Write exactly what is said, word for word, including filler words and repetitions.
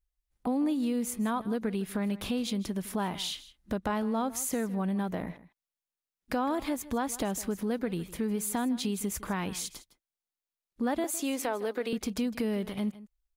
Only use not liberty for an occasion to the flesh, but by love serve one another. God has blessed us with liberty through His Son Jesus Christ. Let us use our liberty to do good and